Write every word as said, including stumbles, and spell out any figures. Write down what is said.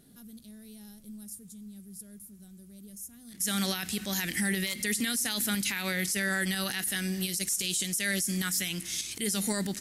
have an area in West Virginia reserved for them, the radio silent zone. A lot of people haven't heard of it. There's no cell phone towers. There are no F M music stations. There is nothing. It is a horrible place.